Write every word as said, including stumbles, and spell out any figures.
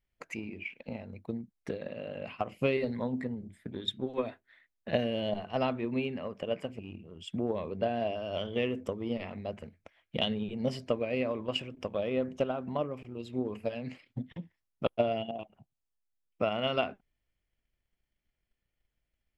كتير، يعني كنت آه، حرفيًا ممكن في الأسبوع آآ ألعب يومين أو ثلاثة في الأسبوع، وده غير الطبيعي عامةً. يعني الناس الطبيعية أو البشر الطبيعية بتلعب مرّة في الأسبوع، فاهم؟ ف فأنا لأ.